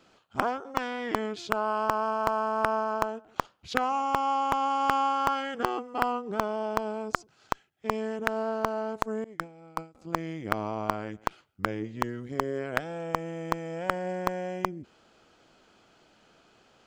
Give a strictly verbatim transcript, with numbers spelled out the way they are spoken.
and may you shine, shine among us in every earthly eye. May you hear